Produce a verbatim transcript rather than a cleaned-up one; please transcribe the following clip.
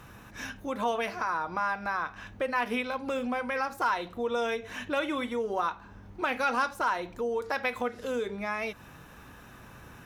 กูโทรไปหามันอ่ะเป็นอาทิตย์แล้วมึงไม่ไม่รับสายกูเลยแล้วอยู่ๆอ่ะมันก็รับสายกูแต่เป็นคนอื่นไง